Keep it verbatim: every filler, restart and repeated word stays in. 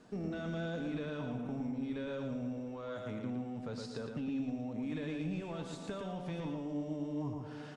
إنما إلهكم إله واحد فاستقيموا إليه واستغفروه